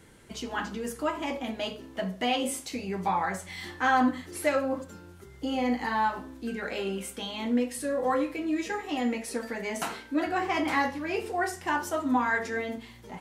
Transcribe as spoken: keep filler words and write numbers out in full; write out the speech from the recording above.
What you want to do is go ahead and make the base to your bars. Um, so in uh, either a stand mixer, or you can use your hand mixer for this, you want to go ahead and add three-fourths cups of margarine,